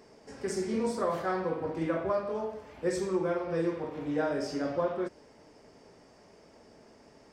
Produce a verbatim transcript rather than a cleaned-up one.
Que seguimos trabajando porque Irapuato es un lugar donde hay oportunidades. Irapuato es